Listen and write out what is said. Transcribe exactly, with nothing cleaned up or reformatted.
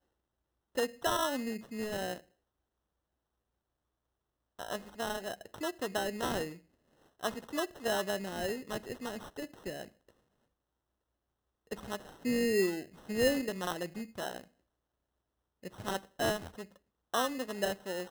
totaal niet meer, als het ware, kloppen bij mij. Als het klopt wel bij mij, maar het is maar een stukje. Het gaat veel, vele malen dieper. Het gaat echt op andere levels